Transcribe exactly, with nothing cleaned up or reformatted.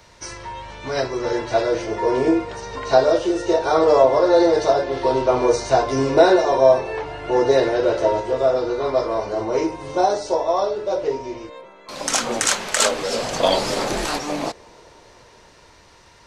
ما امروز داریم تلاش میکنیم، تلاشی است که امر آقا رو داریم اطاعت میکنیم و مستقیما آقا مورد عنایت و توجه قرار دادن و راهنمایی و سوال و پیگیری.